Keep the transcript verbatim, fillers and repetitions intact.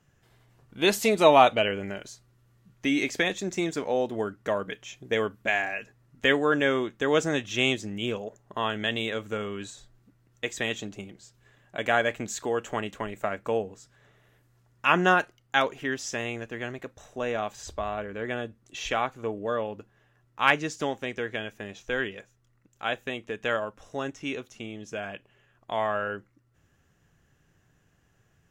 This team's a lot better than those. The expansion teams of old were garbage. They were bad. There were no, there wasn't a James Neal on many of those expansion teams. A guy that can score twenty, twenty-five goals. I'm not out here saying that they're going to make a playoff spot or they're going to shock the world. I just don't think they're going to finish thirtieth. I think that there are plenty of teams that are